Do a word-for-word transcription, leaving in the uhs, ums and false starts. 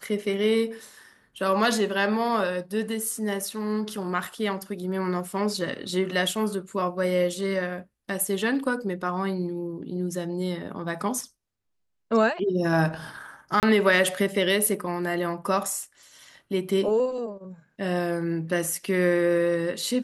préférées. Genre moi j'ai vraiment euh, deux destinations qui ont marqué entre guillemets mon enfance. J'ai, j'ai eu de la chance de pouvoir voyager euh, assez jeune quoi, que mes parents ils nous, ils nous amenaient euh, en vacances. Ouais. Et euh, un de mes voyages préférés c'est quand on allait en Corse l'été. Oh. Euh, parce que je sais